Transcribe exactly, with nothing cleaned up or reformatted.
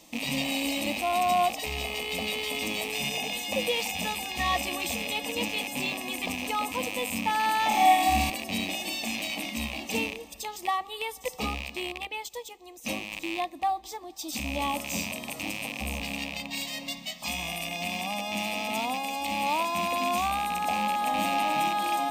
tylko ty. Wiesz, co znaczy mój śmiech, nie więc nie zrypią, choćby stale. Dzień wciąż dla mnie jest zbyt krótki, nie mieszczą się w nim smutki, jak dobrze móc się śmiać.